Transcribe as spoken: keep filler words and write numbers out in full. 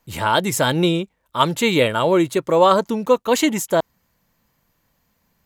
ह्या दिसांनी आमचे येणावळीचे प्रवाह तुमकां कशे दिसतात?